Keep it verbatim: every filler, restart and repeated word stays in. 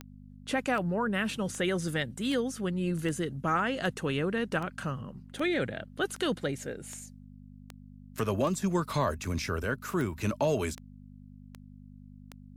Check out more national sales event deals when you visit buy a toyota dot com. Toyota, let's go places. For the ones who work hard to ensure their crew can always